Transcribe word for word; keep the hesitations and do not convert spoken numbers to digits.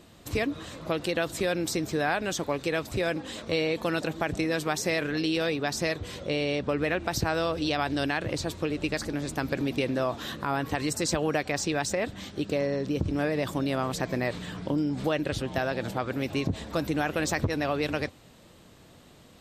Cualquier opción sin Ciudadanos o cualquier opción eh, con otros partidos va a ser lío y va a ser eh, volver al pasado y abandonar esas políticas que nos están permitiendo avanzar. Yo estoy segura que así va a ser y que el diecinueve de junio vamos a tener un buen resultado que nos va a permitir continuar con esa acción de gobierno que